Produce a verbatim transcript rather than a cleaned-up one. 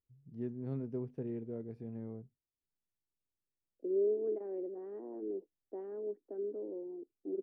¿Y a dónde te gustaría ir de vacaciones, weón? Uh, la verdad me está gustando mucho